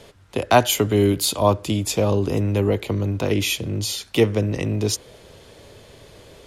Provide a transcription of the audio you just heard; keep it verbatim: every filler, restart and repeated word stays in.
The attributes are detailed in the recommendations given in this.